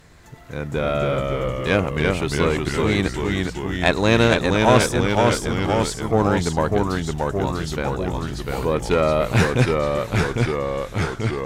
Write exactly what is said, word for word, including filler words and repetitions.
And uh, yeah, I mean, yeah, it's just I mean, like between, between, between Atlanta, Atlanta and Austin, Atlanta, Austin, Atlanta, Austin, cornering the market, cornering the market on his family. But uh, but uh, but uh, but uh.